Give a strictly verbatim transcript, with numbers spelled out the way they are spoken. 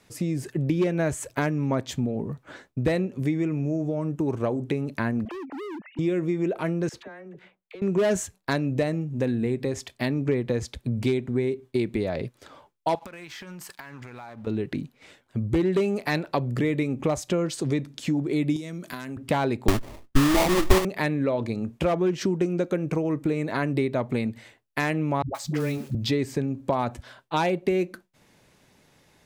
D N S and much more. Then we will move on to routing, and here we will understand ingress and then the latest and greatest gateway A P I, operations and reliability, building and upgrading clusters with KubeADM and Calico, monitoring and logging, troubleshooting the control plane and data plane, and mastering JSON path. I take